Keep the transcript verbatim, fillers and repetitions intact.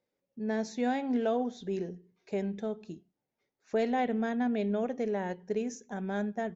Nació en Louisville, Kentucky, fue la hermana menor de la actriz Amanda